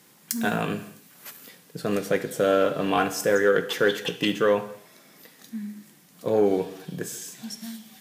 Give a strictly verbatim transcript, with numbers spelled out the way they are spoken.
Um, this one looks like it's a, a monastery or a church cathedral. Mm. Oh, this